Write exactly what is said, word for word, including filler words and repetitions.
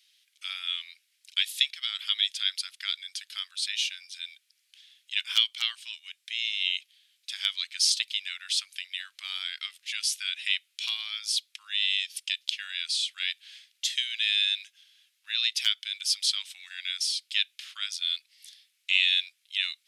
um, I think about how many times I've gotten into conversations and, you know, how powerful it would be to have like a sticky note or something nearby of just that, hey, pause, breathe, get curious, right? Tune in, really tap into some self-awareness, get present, and, you know,